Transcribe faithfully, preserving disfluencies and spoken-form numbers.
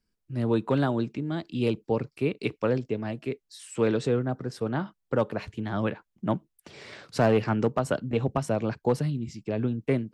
Me voy con la última y el por qué es por el tema de que suelo ser una persona procrastinadora, ¿no? O sea, dejando pasar, dejo pasar las cosas y ni siquiera lo intento.